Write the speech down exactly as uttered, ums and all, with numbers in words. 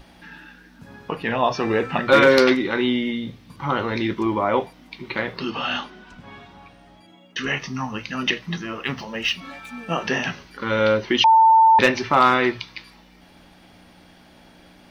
Fucking hell, that's a weird pancake. Uh, I need, apparently I need a blue vial. Okay. Blue vial. To react normally, no inject into the inflammation. Oh damn. Uh, three sh identified.